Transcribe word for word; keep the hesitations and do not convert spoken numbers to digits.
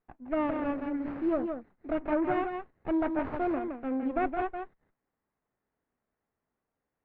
de resolució recaurà en la persona candidata